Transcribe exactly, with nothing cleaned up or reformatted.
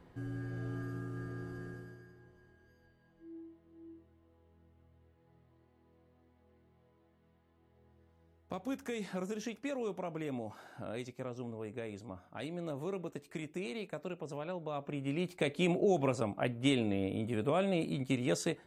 Попыткой разрешить первую проблему этики разумного эгоизма, а именно выработать критерий, который позволял бы определить, каким образом отдельные индивидуальные интересы